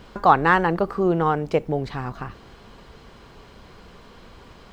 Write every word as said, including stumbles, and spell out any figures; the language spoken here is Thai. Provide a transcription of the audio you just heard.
ก่อนหน้านั้นก็คือนอนเจ็ดโมงเช้าค่ะ